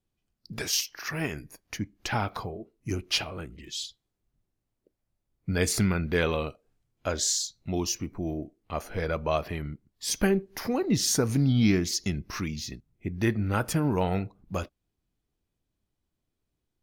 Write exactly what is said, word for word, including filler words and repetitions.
the strength to tackle your challenges. Nelson Mandela, as most people have heard about him, spent twenty-seven years in prison. He did nothing wrong, but